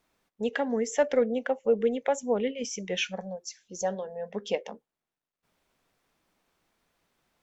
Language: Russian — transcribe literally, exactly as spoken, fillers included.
Никому из сотрудников вы бы не позволили себе швырнуть в физиономию букетом.